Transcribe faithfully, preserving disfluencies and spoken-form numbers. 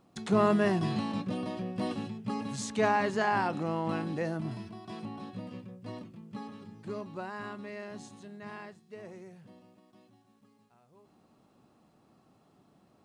Coming, the skies are growing dim. Goodbye, Mister Nice Day.